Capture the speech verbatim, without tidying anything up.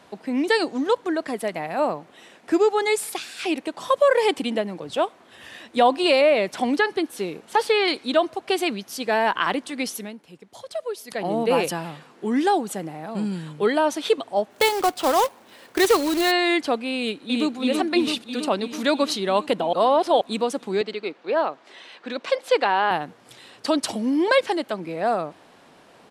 굉장히 울룩불룩하잖아요. 그 부분을 싹 이렇게 커버를 해드린다는 거죠. 여기에 정장 팬츠, 사실 이런 포켓의 위치가 아래쪽에 있으면 되게 퍼져 보일 수가 있는데 어, 맞아요. 올라오잖아요. 음. 올라와서 힙 업된 것처럼. 그래서 오늘 저기 이, 이 부분에 삼백육십 도 저는 굴욕 없이 이렇게 넣어서 입어서 보여드리고 있고요. 그리고 팬츠가 전 정말 편했던 게요.